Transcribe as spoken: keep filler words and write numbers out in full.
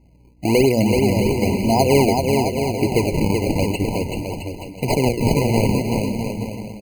later on, not early, because it's